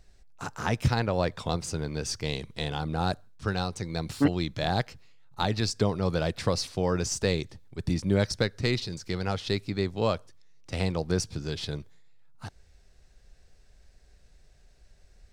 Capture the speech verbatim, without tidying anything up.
I, I kind of like Clemson in this game, and I'm not pronouncing them fully back. I just don't know that I trust Florida State with these new expectations, given how shaky they've looked, to handle this position.